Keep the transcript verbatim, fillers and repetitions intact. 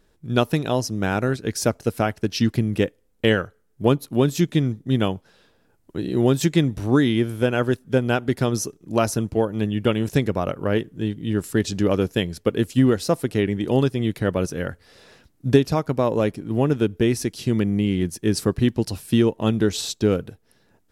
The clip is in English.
nothing else matters except the fact that you can get air. Once once you can, you know, once you can breathe, then every then that becomes less important and you don't even think about it, right? You're free to do other things. But if you are suffocating, the only thing you care about is air. They talk about like one of the basic human needs is for people to feel understood.